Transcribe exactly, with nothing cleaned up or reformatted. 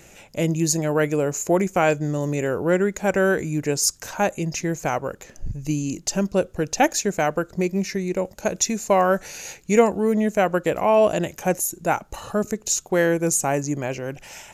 And using a regular forty-five millimeter rotary cutter, you just cut into your fabric. The template protects your fabric, making sure you don't cut too far, you don't ruin your fabric at all, and it cuts that perfect square the size you measured.